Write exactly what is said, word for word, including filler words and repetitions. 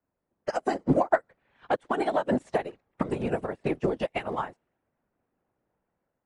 doesn't work. A twenty eleven study from the University of Georgia analyzed